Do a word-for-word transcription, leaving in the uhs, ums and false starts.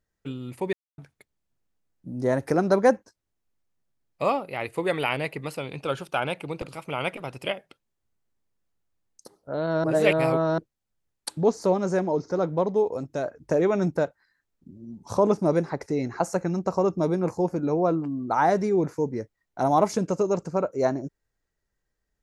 الفوبيا عندك. يعني الكلام ده بجد؟ اه يعني فوبيا من العناكب مثلا، انت لو شفت عناكب وانت بتخاف من العناكب هتترعب. مزاج اهو. آه بص، هو انا زي ما قلت لك برضو، انت تقريبا انت خالط ما بين حاجتين، حاسك ان انت خالط ما بين الخوف اللي هو العادي والفوبيا. انا ما اعرفش انت تقدر تفرق يعني.